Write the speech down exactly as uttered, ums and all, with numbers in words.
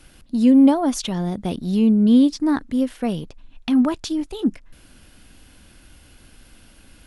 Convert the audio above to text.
You know, Estrella, that you need not be afraid. And what do you think?